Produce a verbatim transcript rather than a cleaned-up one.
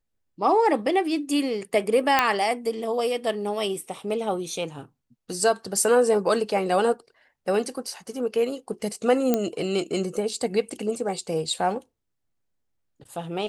ما هو ربنا بيدي التجربة على قد اللي هو يقدر ان هو يستحملها ويشيلها. بالظبط. بس انا زي ما بقول لك، يعني لو انا لو انت كنت اتحطيتي مكاني كنت هتتمني ان ان, إن تعيشي تجربتك اللي انت ما عشتهاش، فاهمه؟ فاهمة.